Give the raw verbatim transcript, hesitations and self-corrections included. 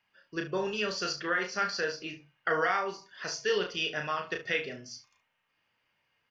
Libonius's great success aroused hostility among the pagans.